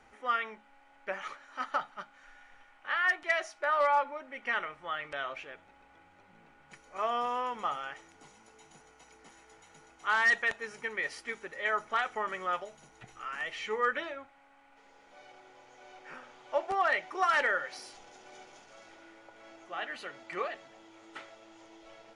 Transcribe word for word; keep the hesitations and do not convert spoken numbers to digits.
Flying battle... I guess Balrog would be kind of a flying battleship. Oh my. I bet this is going to be a stupid air platforming level. I sure do. Oh boy, gliders! Gliders are good.